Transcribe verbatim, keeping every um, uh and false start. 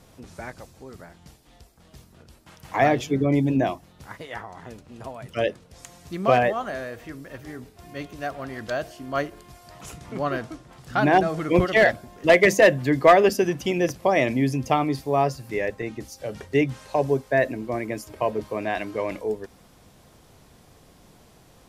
Who's backup quarterback? I actually don't even know. I, yeah, I have no idea. But you might want to, if you're if you're making that one of your bets, you might want to kind of know who the quarterback is. Like I said, regardless of the team that's playing, I'm using Tommy's philosophy. I think it's a big public bet, and I'm going against the public on that, and I'm going over.